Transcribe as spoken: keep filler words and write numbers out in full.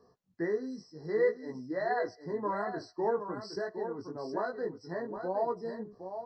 Base hit, and yes, came around to score from second. It was an eleven ten ball game.